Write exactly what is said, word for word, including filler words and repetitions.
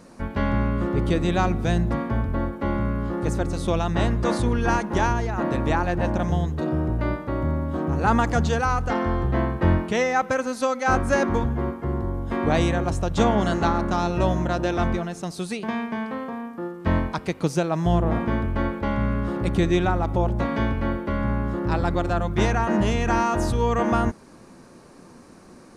E chiedila al vento che sferza il suo lamento sulla ghiaia del viale del tramonto, alla maca gelata che ha perso il suo gazebo, guaire alla stagione andata all'ombra del lampione Sanssouci. A che cos'è l'amore? E chiedila alla porta, alla guardarobiera nera al suo romanzo.